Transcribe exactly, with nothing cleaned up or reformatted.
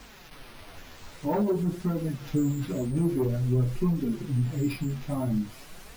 All of the permanent tombs of Nubian were plundered in ancient times.